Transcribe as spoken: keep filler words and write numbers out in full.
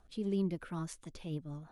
She leaned across the table.